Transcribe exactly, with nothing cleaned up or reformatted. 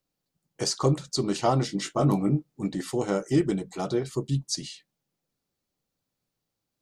Es kommt zu mechanischen Spannungen und die vorher ebene Platte verbiegt sich.